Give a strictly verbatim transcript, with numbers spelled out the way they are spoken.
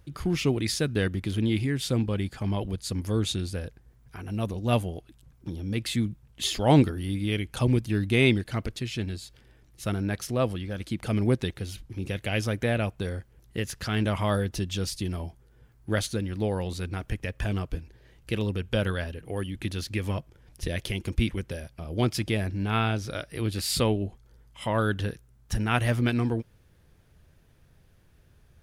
crucial what he said there, because when you hear somebody come out with some verses that on another level, you know, makes you stronger. You, you got to come with your game. Your competition is it's on the next level. You got to keep coming with it, because when you got guys like that out there, it's kind of hard to just, you know, rest on your laurels and not pick that pen up and get a little bit better at it. Or you could just give up, say, I can't compete with that. Uh, once again, Nas, uh, it was just so hard to, to not have him at number one.